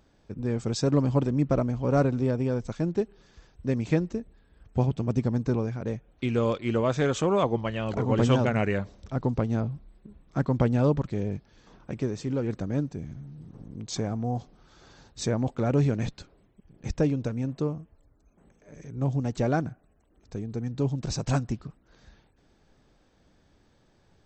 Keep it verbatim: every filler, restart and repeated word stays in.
de ofrecer lo mejor de mí para mejorar el día a día de esta gente, de mi gente, pues automáticamente lo dejaré. ¿Y lo, y lo va a hacer solo o acompañado por Coalición Canaria? Acompañado. Acompañado porque hay que decirlo abiertamente. Seamos, seamos claros y honestos. Este ayuntamiento eh, no es una chalana. Este ayuntamiento es un transatlántico.